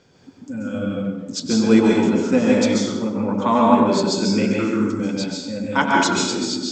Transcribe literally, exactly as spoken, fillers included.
uh, it's been labeled different things, but one of the more common labels is to make improvements in accuracy.